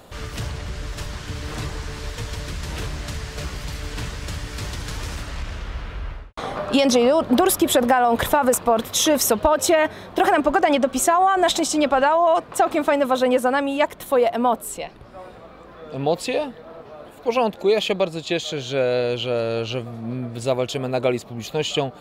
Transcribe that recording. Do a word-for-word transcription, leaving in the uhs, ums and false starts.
Jędrzej Durski przed galą Krwawy Sport trzy w Sopocie. Trochę nam pogoda nie dopisała, na szczęście nie padało. Całkiem fajne ważenie za nami. Jak twoje emocje? Emocje? W porządku. Ja się bardzo cieszę, że, że, że zawalczymy na gali z publicznością.